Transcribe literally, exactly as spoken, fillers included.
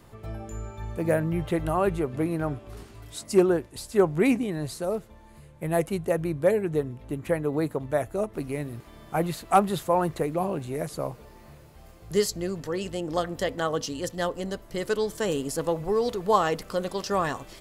They got a new technology of bringing them still, still breathing and stuff, and I think that'd be better than, than trying to wake them back up again. And I just, I'm just following technology, that's all. This new breathing lung technology is now in the pivotal phase of a worldwide clinical trial